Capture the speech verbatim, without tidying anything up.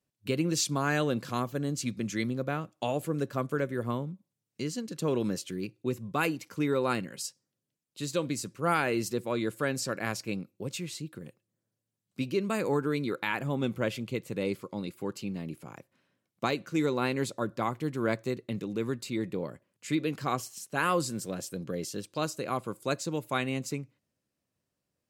Getting the smile and confidence you've been dreaming about, all from the comfort of your home, isn't a total mystery with Byte clear aligners. Just don't be surprised if all your friends start asking, what's your secret? Begin by ordering your at-home impression kit today for only fourteen ninety-five dollars. Byte clear aligners are doctor-directed and delivered to your door. Treatment costs thousands less than braces, plus they offer flexible financing.